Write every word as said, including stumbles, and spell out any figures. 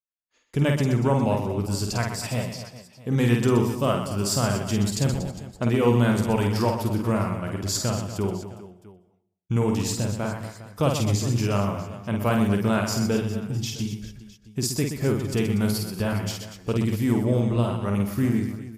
Connecting the rum bottle with his attacker's head, it made a dull thud to the side of Jim's temple, and the old man's body dropped to the ground like a discarded door. Norgie stepped back, clutching his injured arm, and finding the glass embedded an inch deep. His thick coat had taken most of the damage, but he could feel warm blood running freely